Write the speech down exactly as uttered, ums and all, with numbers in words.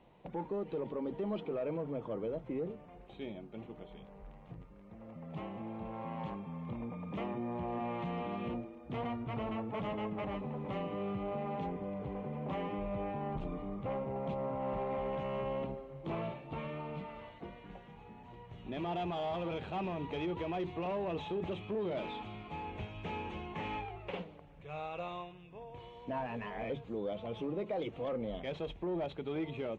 A poco te lo prometemos que lo haremos mejor, ¿verdad, Fidel? Sí, em penso que sí. Anem ara amb l'Albert Hammond, que diu que mai plou al sud d'Esplugues. Nada, nada, Esplugues, al sur de Califòrnia. Què és Esplugues, que t'ho dic jo?